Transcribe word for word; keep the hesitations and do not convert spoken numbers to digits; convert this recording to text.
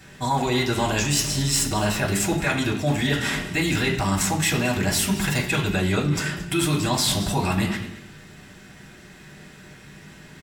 Renvoyé devant la justice dans l'affaire des faux permis de conduire délivrés par un fonctionnaire de la sous-préfecture de Bayonne, deux audiences sont programmées